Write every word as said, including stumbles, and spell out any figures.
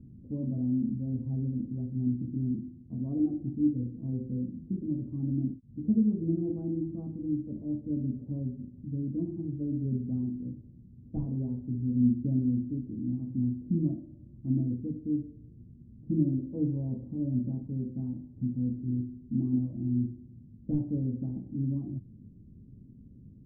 poor, but I'm very hesitant to recommend consuming a lot of nuts and seeds. I always say treat them as a condiment because of those mineral binding properties, but also because they don't have a very good balance of fatty acids in them, generally speaking. They often have too much omega sixes, too many overall polyunsaturated fats compared to mono and saturated fat. We want